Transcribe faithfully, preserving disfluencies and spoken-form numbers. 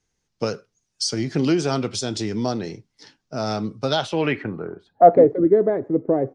But so you can lose one hundred percent of your money, um, but that's all you can lose. Okay, so we go back to the price